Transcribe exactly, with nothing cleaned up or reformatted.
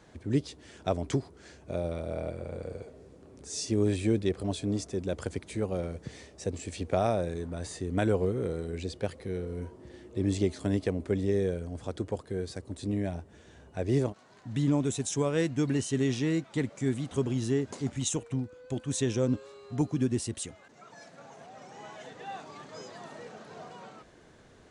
Public, avant tout. Euh, si aux yeux des préventionnistes et de la préfecture, euh, ça ne suffit pas, eh ben, c'est malheureux. Euh, J'espère que les musiques électroniques à Montpellier, euh, on fera tout pour que ça continue à, à vivre. Bilan de cette soirée, deux blessés légers, quelques vitres brisées et puis surtout, pour tous ces jeunes, beaucoup de déceptions.